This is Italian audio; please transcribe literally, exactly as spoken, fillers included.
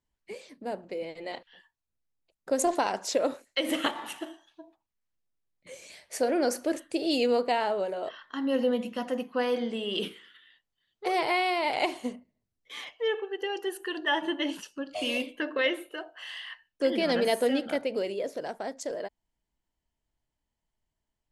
Va bene. Cosa faccio? Esatto. Sono uno sportivo, cavolo. Ah, mi ero dimenticata di quelli. Eh, eh. Mi ero completamente scordata degli sportivi, tutto questo. Tu che hai Allora, nominato ogni sono... categoria sulla faccia della...